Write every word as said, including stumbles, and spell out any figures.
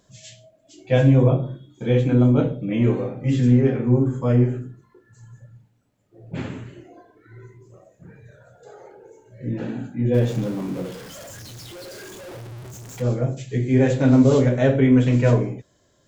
क्या नहीं होगा, रेशनल नंबर नहीं होगा। इसलिए रूट फाइव इरेशनल नंबर क्या होगा, एक इरेशनल नंबर हो गया। एफ रिमेशन क्या होगी,